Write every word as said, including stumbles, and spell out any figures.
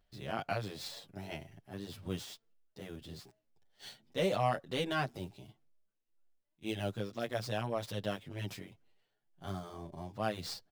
See, I, I just, man, I just wish they would just, they are, they not thinking, you know, because like I said, I watched that documentary um, on Vice